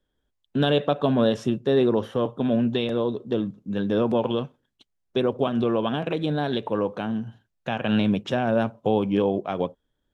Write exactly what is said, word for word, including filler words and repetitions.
Una arepa, como decirte, de grosor como un dedo del, del dedo gordo, pero cuando lo van a rellenar le colocan carne mechada, pollo, aguacate.